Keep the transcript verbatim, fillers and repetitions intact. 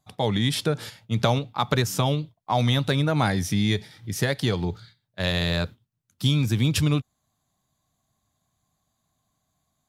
Paulista, então a pressão aumenta ainda mais. E isso é aquilo, é, quinze, vinte minutos